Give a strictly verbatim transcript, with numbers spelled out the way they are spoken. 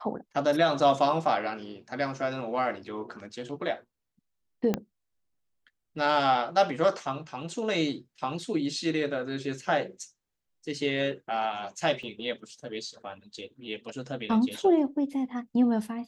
透了。它的酿造方法让你它酿出来的那种味儿，你就可能接受不了。对的。那那比如说糖糖醋类糖醋一系列的这些菜，这些啊、呃、菜品，你也不是特别喜欢的接，也不是特别能接受。糖醋类会在它，你有没有发